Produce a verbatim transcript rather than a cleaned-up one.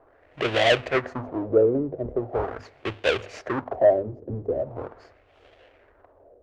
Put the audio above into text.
The ride takes you through rolling country hills with both steep climbs and downhills.